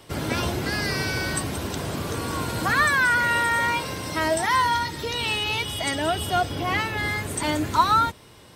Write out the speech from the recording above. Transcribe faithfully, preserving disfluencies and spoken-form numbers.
Hi! Hello kids and also parents and all